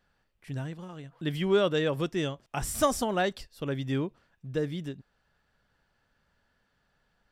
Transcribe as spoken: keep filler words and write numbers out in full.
tu n'arriveras à rien. Les viewers d'ailleurs, votez hein, à cinq cents likes sur la vidéo. David...